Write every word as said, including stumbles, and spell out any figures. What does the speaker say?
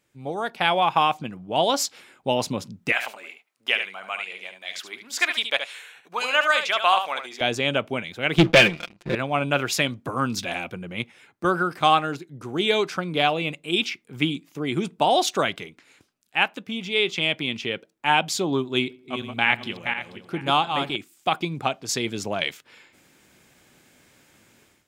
Morikawa, Hoffman, Wallace. Wallace most definitely getting my money again next week. I'm just going to keep bet- Whenever I jump off one of these guys, I end up winning. So I got to keep betting them. I don't want another Sam Burns to happen to me. Berger, Connors, Griot, Tringali, and H V three. Who's ball striking? At the P G A Championship, absolutely immaculate. immaculate. Could not make a fucking putt to save his life.